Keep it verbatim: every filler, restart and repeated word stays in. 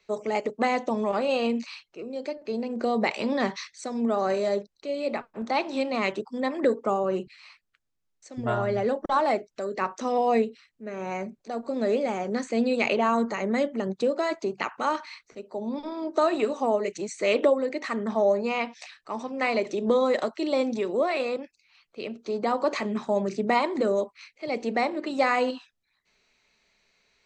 Được là được ba tuần rồi em, kiểu như các kỹ năng cơ bản nè, xong rồi ờ, cái động tác như thế nào chị cũng nắm được rồi, xong rồi là Vâng. lúc đó là tự tập thôi, mà đâu có nghĩ là nó sẽ như vậy đâu, tại mấy lần trước á chị tập á thì cũng tới giữa hồ là chị sẽ đu lên cái thành hồ nha, còn hôm nay là chị bơi ở cái len giữa em, thì em chị đâu có thành hồ mà chị bám được, thế là chị bám vô cái dây.